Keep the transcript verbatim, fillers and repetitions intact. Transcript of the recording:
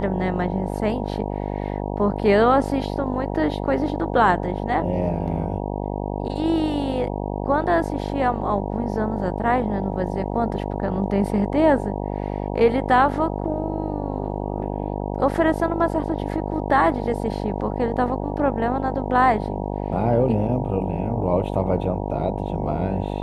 né, mais recente, porque eu assisto muitas coisas dubladas, né? É. E quando eu assisti há alguns anos atrás, né, não vou dizer quantos porque eu não tenho certeza, ele tava com... oferecendo uma certa dificuldade de assistir, porque ele tava com um problema na dublagem. Ah, eu lembro, eu lembro. O áudio estava adiantado demais.